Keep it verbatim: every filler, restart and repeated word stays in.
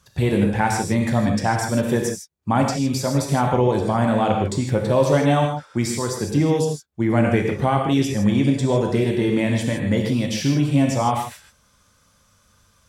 paid in the passive income and tax benefits. My team, Summers Capital, is buying a lot of boutique hotels right now. We source the deals, we renovate the properties, and we even do all the day-to-day management, making it truly hands-off.